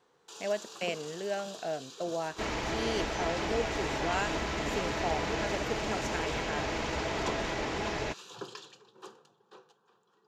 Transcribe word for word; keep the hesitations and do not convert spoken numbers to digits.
ไม่ว่าจะเป็นเรื่อง เอ่อ ตัวที่เขาพูดถึงว่า สิ่งของที่มันเป็นวัตถุที่เราใช้นะคะ